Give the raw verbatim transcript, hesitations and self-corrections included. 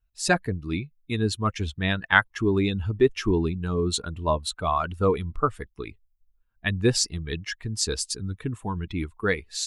Secondly, inasmuch as man actually and habitually knows and loves God, though imperfectly, and this image consists in the conformity of grace.